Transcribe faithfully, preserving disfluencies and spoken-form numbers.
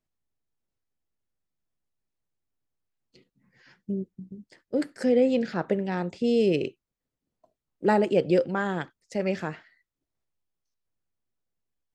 อืมเอ้ยเคยได้ยินค่ะเป็นงานที่รายละเอียดเยอะมากใช่ไหมคะ